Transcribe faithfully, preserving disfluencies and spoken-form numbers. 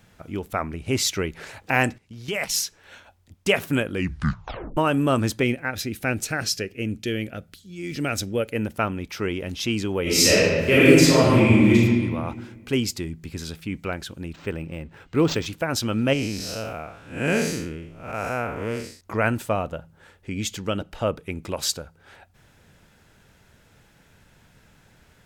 your family history. And yes, definitely, my mum has been absolutely fantastic in doing a huge amount of work in the family tree, and she's always said, yeah, we tell who you are, please do, because there's a few blanks that need filling in. But also, she found some amazing uh, grandfather who used to run a pub in Gloucester.